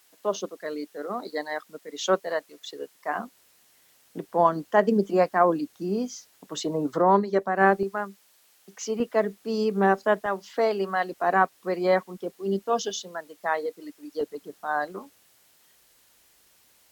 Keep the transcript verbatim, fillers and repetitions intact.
τόσο το καλύτερο, για να έχουμε περισσότερα αντιοξυδοτικά. Λοιπόν, τα δημητριακά ολικής, όπως είναι η βρώμη για παράδειγμα, οι ξηροί καρποί με αυτά τα ωφέλιμα λιπαρά που περιέχουν και που είναι τόσο σημαντικά για τη λειτουργία του εγκεφάλου.